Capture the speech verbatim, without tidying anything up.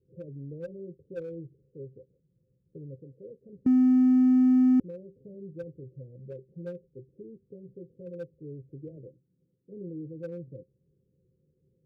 have no closed surface. So when the control comes small cone jumper tab that connects the two sensor terminal screws together in these arrangements.